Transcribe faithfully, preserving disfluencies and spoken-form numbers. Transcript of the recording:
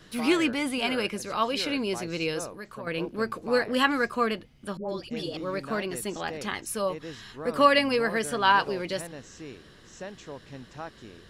It's really busy anyway because we're always shooting music videos, recording. We're, we're, we haven't recorded the whole E P. We're recording a single at a time. So recording, we rehearse a lot. We were just... Central Kentucky.